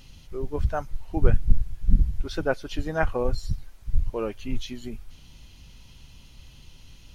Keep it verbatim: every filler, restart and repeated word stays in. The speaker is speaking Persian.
به او گفتم خوبه. دوست دستو چیزی نخواست؟ خوراکی چیزی؟